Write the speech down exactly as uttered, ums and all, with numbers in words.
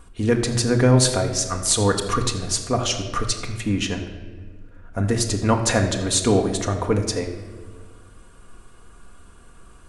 He looked into the girl's face and saw its prettiness flush with pretty confusion, and this did not tend to restore his tranquillity.